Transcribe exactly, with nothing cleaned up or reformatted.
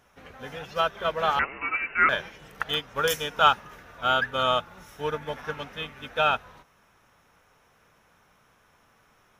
लेकिन इस बात का बड़ा है कि एक बड़े नेता पूर्व मुख्यमंत्री जी का